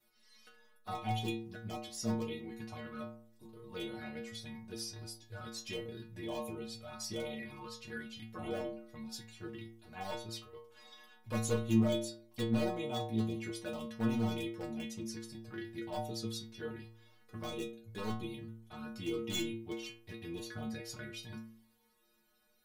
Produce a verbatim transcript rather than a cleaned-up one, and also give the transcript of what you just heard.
Uh, actually, not just somebody, and we can talk about later how interesting this is. Uh, it's Jerry, the author is uh, C I A analyst Jerry G. Brown from the Security Analysis Group. But so he writes, it may or may not be of interest that on the twenty-ninth of April nineteen sixty-three, the Office of Security provided Bill Bean, uh, D O D, which in, in this context I understand